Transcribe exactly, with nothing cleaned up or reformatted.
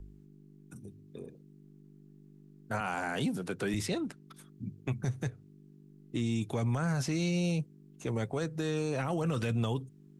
Ay, no te estoy diciendo. Y cuál más así que me acuerde. Ah, bueno, Death Note.